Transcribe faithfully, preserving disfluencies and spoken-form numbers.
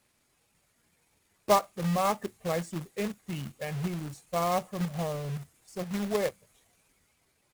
But the marketplace was empty, and he was far from home, so he wept.